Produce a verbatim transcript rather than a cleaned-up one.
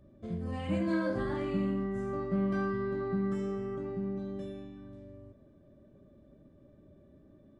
Letting the light